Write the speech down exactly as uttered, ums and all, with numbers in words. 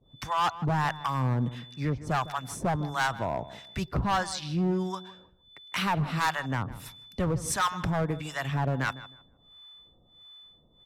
brought that on yourself on some level because you have had enough. There was some part of you that had enough.